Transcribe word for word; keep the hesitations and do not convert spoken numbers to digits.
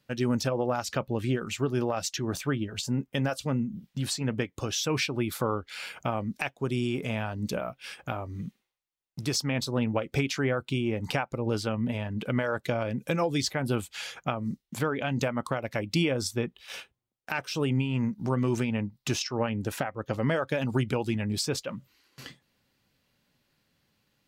to do until the last couple of years, really the last two or three years. And and that's when you've seen a big push socially for um, equity and uh, um, dismantling white patriarchy and capitalism and America and, and all these kinds of um, very undemocratic ideas that actually mean removing and destroying the fabric of America and rebuilding a new system.